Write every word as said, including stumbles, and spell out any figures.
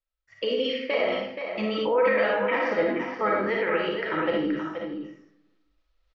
eighty-fifth in the order of precedence for livery companies.